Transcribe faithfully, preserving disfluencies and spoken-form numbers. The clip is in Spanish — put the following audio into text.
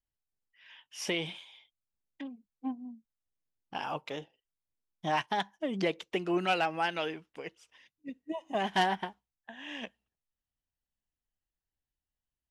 Sí. Ujú. Ah, ok. Y aquí tengo uno a la mano después.